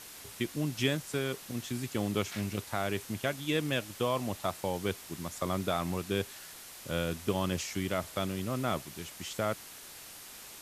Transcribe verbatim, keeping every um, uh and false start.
اون جنس اون چیزی که اون داشت اونجا تعریف میکرد یه مقدار متفاوت بود. مثلا در مورد دانشجویی رفتن و اینا نبودش، بیشتر